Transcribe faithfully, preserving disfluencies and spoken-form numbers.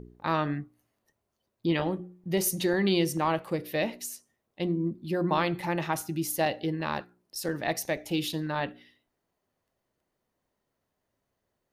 Um, you know, this journey is not a quick fix, and your mind kind of has to be set in that sort of expectation that